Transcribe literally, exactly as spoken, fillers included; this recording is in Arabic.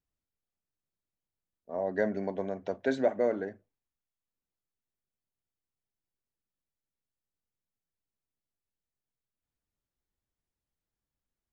اه جامد الموضوع ده. انت بتسبح بقى ولا ايه؟